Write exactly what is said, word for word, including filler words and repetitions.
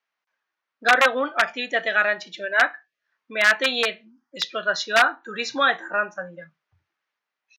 Gaur egun, aktibitate garrantzitsuenak meategien esplotazioa, turismoa eta arrantza dira.